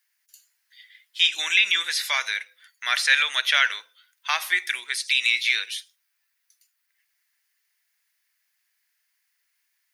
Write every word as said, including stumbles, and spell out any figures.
He only knew his father, Marcelo Machado, halfway through his teenage years.